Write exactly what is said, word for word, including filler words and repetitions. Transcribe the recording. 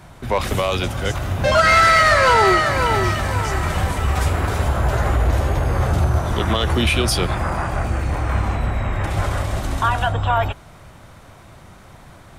Wacht, de baas zit gek. Moet maar een goede shield zetten. I'm not the target.